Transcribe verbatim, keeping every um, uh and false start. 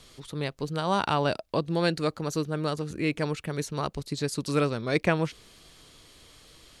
už som ja poznala, ale od momentu, ako ma zoznámila so jej kamoškami, som mala pocit, že sú to zrazu aj moje kamošky.